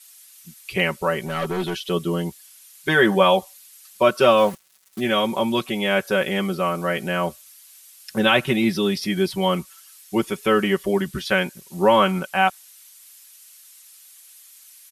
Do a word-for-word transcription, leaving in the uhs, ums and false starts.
camp right now. Those are still doing very well. But, uh, you know, I'm, I'm looking at uh, Amazon right now, and I can easily see this one with a thirty or forty percent run after